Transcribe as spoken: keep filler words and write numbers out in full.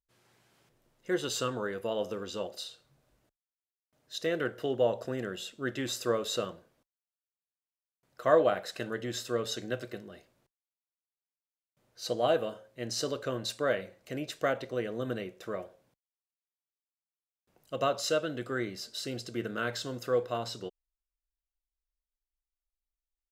Here's a summary of all of the results. Standard pool ball cleaners reduce throw some. Car wax can reduce throw significantly. Saliva and silicone spray can each practically eliminate throw. About seven degrees seems to be the maximum throw possible.